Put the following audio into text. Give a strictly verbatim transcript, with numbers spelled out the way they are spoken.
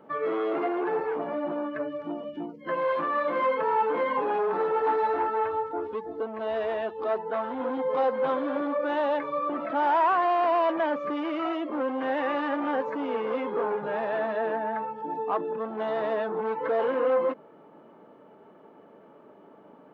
कितने कदम कदम पे उठाए नसीब ने नसीब ने अपने भी कर